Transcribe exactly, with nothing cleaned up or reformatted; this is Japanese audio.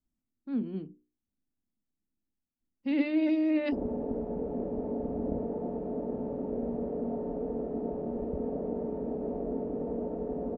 うんうん。へえ。